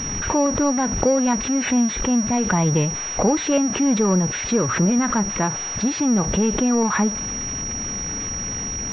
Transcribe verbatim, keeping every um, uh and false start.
高等学校野球選手権大会で甲子園球場の土を踏めなかった自身の経験を拝見。